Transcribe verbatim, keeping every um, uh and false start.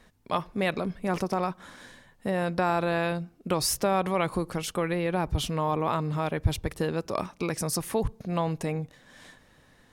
ja, medlem i Allt åt alla. Där då stöd våra sjuksköterskor, det är ju det här personal- och anhörigperspektivet då. Liksom så fort någonting